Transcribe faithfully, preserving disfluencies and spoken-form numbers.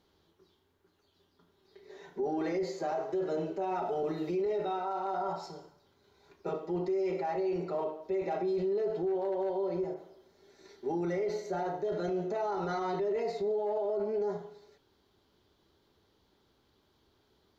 Volesse diventare polline vasa per poter care in coppe capille tuoi. Volesse diventare magre suona